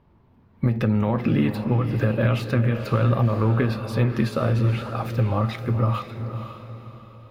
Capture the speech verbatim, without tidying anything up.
Mit dem Nordlead wurde der erste virtuell analoge Synthesizer auf den Markt gebracht.